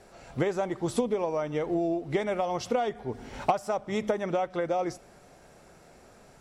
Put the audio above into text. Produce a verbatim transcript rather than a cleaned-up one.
vezanih u sudjelovanje u generalnom štrajku, a sa pitanjem, dakle, da li